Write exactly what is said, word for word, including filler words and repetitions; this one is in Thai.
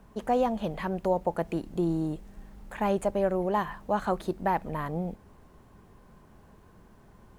อีก็ยังเห็นทำตัวปกติดีใครจะไปรู้ล่ะว่าเขาคิดแบบนั้น